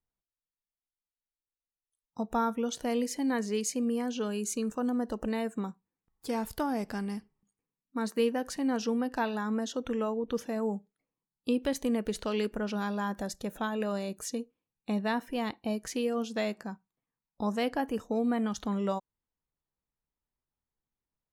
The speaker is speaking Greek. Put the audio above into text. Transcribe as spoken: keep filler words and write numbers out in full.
Ο Παύλος θέλησε να ζήσει μία ζωή σύμφωνα με το Πνεύμα και αυτό έκανε. Μας δίδαξε να ζούμε καλά μέσω του Λόγου του Θεού. Είπε στην επιστολή προς Γαλάτας κεφάλαιο έξι, εδάφια έξι έως δέκα. Ο δε κατηχούμενος τον λόγο